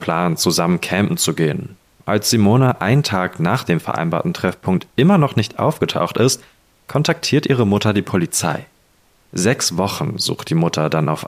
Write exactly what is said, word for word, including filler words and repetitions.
planen, zusammen campen zu gehen. Als Simone einen Tag nach dem vereinbarten Treffpunkt immer noch nicht aufgetaucht ist, kontaktiert ihre Mutter die Polizei. Sechs Wochen sucht die Mutter dann auf